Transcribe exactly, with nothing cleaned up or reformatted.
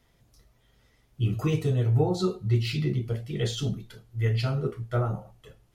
Inquieto e nervoso, decide di partire subito, viaggiando tutta la notte.